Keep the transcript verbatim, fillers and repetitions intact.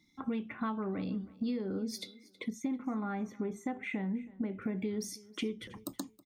recovery used to centralize reception may produce jitter.